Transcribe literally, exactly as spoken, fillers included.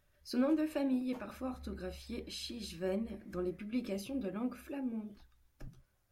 Son nom de famille est parfois orthographié Schijven dans les publications de langue flamande.